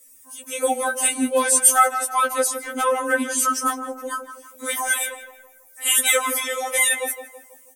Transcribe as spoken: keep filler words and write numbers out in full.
Keeping over, can you boys subscribe to this podcast if you're not already? Just search Rock Report, leave a rating, and a review, and